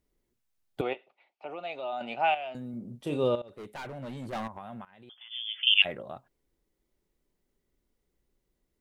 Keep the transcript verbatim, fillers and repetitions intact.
对，他说那个你看这个给大众的印象好像马伊琍来着。